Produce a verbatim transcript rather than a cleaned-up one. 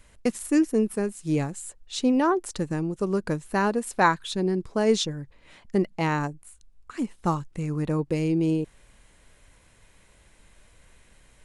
If Susan says yes, she nods to them with a look of satisfaction and pleasure and adds, "I thought they would obey me."